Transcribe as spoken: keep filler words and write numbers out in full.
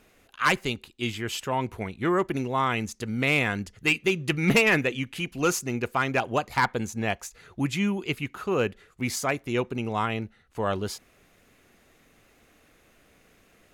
I think is your strong point. Your opening lines demand, they, they demand that you keep listening to find out what happens next. Would you, if you could, recite the opening line for our listeners?